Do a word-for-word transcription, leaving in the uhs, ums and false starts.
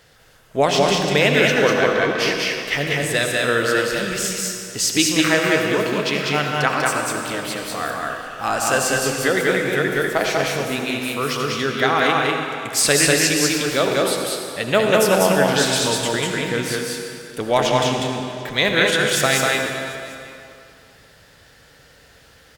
Washington, Washington Commanders quarterback coach Ken Zemers is speaking highly of rookie Jahan Dotson through camp so far. Uh, says he's a very good, very, very professional, being a first-year guy. Excited to see where he goes. And no, that's no longer just a smoke screen, because the Washington Commanders are signed